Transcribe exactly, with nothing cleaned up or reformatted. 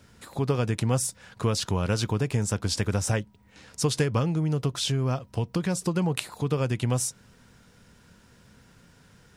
聞くことができます。詳しくはラジコで検索してください。そして番組の特集はポッドキャストでも聞くことができます。